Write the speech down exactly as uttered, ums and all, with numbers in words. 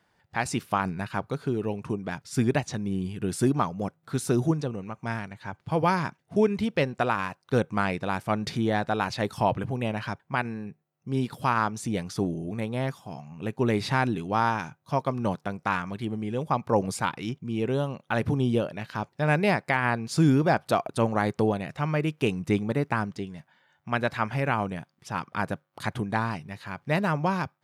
passive fund นะครับก็คือลงทุนแบบซื้อดัชนีหรือซื้อเหมาหมดคือซื้อหุ้นจำนวนมากๆนะครับเพราะว่าหุ้นที่เป็นตลาดเกิดใหม่ตลาดฟรอนเทียร์ตลาดชายขอบอะไรพวกนี้นะครับมันมีความเสี่ยงสูงในแง่ของ regulation หรือว่าข้อกำหนดต่างๆบางทีมันมีเรื่องความโปร่งใสมีเรื่องอะไรพวกนี้เยอะนะครับดังนั้นเนี่ยการซื้อแบบเจาะจงรายตัวเนี่ยถ้าไม่ได้เก่งจริงไม่ได้ตามจริงเนี่ยมันจะทำให้เราเนี่ยอาจจะขาดทุนได้นะครับแนะนำว่า